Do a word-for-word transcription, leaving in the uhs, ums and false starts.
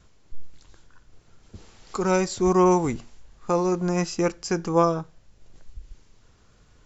край суровый холодное сердце два